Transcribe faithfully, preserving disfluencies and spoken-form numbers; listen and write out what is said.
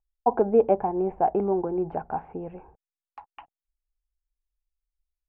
ok dhi e kanisa iluongo ni jakafiri.